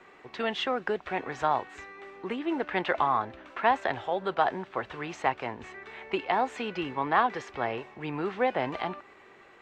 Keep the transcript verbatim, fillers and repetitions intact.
To ensure good print results. Leaving the printer on, press and hold the button for three seconds. The L C D will now display Remove Ribbon and